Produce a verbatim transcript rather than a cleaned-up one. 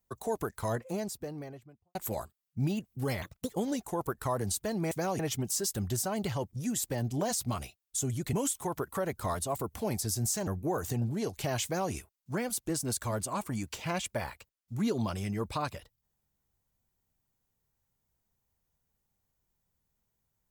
for corporate card and spend management platform. Meet Ramp, the only corporate card and spend management system designed to help you spend less money. So you can. Most corporate credit cards offer points as incentive worth in real cash value. Ramp's business cards offer you cash back, real money in your pocket.